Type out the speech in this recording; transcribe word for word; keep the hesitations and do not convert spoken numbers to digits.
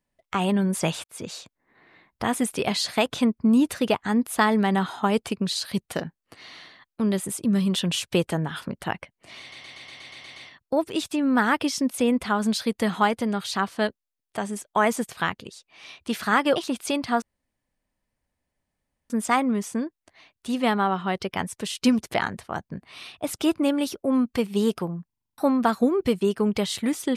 einundsechzig. Das ist die erschreckend niedrige Anzahl meiner heutigen Schritte. Und es ist immerhin schon später Nachmittag. Ob ich die magischen zehntausend Schritte heute noch schaffe, das ist äußerst fraglich. Die Frage, ob wirklich zehntausend sein müssen, die werden wir aber heute ganz bestimmt beantworten. Es geht nämlich um Bewegung. Um warum Bewegung der Schlüssel